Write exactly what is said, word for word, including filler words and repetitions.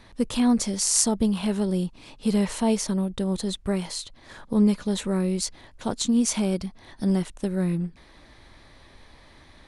The Countess, sobbing heavily, hid her face on her daughter's breast, while Nicholas rose, clutching his head, and left the room.